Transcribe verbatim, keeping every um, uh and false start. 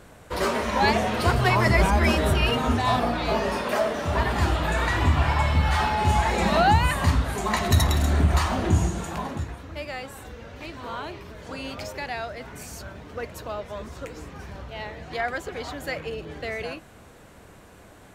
What? What flavor? There's green tea? I don't know. Hey guys. Hey vlog. We just got out. It's like twelve almost. Yeah. Yeah, our reservation was at eight thirty.